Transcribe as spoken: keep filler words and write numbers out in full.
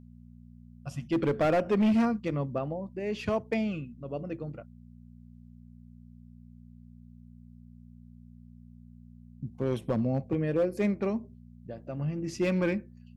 Así que prepárate, mija, que nos vamos de shopping, nos vamos de compra. Pues vamos primero al centro, ya estamos en diciembre,